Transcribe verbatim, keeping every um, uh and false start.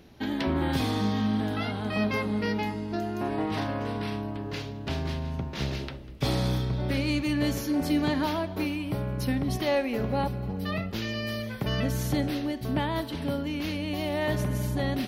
Baby, listen to my heartbeat, turn your stereo up. Listen with magical ears, listen